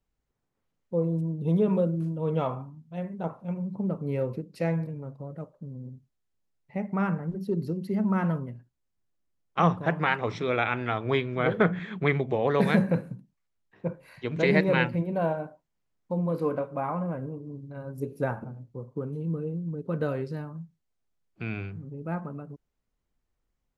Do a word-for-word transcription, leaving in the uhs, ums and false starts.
Hồi hình như mình hồi nhỏ em cũng đọc, em cũng không đọc nhiều truyện tranh nhưng mà có đọc ừ, Herman, anh biết Dũng Dũng sĩ Herman không nhỉ? Anh Ồ, có Hitman hồi xưa là anh là nguyên đấy. nguyên một bộ luôn á. Dũng Đấy, sĩ hình như là Hitman. hình như là hôm vừa rồi đọc báo nó là, như là dịch giả của cuốn ấy mới mới qua đời hay sao ấy. Ừ. Cái bác mà bác